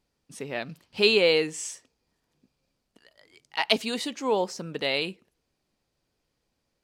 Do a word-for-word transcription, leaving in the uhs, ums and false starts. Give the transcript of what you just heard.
see him. He is... If you were to draw somebody